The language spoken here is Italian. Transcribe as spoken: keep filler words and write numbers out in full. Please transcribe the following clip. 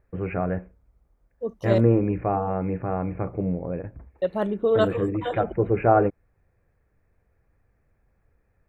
sociale. Ok. E a me mi fa, mi fa, mi fa commuovere. E parli con una Quando c'è il persona che riscatto sociale.